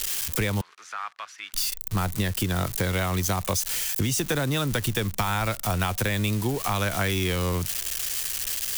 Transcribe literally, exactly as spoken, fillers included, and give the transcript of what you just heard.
priamo zápasiť, mať nejaký na ten reálny zápas. Vy ste teda nielen taký ten pár na tréningu, ale aj